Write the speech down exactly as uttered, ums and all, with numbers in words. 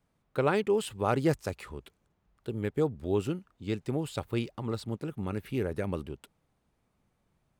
Client اوس واریاہ ژکھِ ہوٚت تہٕ مےٚ پیوٚو بوزن ییٚلہ تمو صفٲیی عملس متعلق منفی ردعمل دیت۔